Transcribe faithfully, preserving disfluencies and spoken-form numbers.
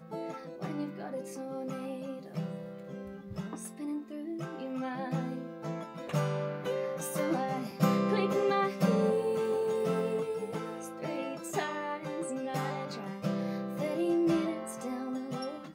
when you've got a tornado spinning through your mind. So I click my heels three times and I drive thirty minutes down the road